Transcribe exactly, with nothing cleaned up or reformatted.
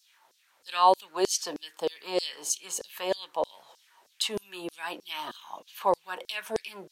that all the wisdom that there is is available to me right now for whatever